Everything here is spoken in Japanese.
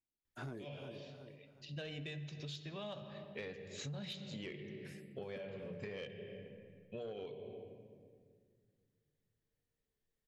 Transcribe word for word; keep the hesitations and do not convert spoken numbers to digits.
はいはいはいはい。一大イベントとしては、えー綱引きをやるので、もう